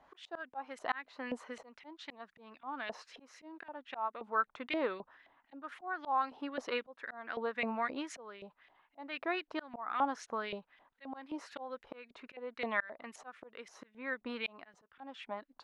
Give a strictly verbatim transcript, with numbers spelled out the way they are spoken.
showed by his actions his intention of being honest, he soon got a job of work to do, and before long he was able to earn a living more easily, and a great deal more honestly, than when he stole the pig to get a dinner and suffered a severe beating as a punishment.